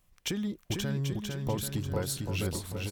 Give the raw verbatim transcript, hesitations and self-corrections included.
czyli uczelni, uczelni polskich bez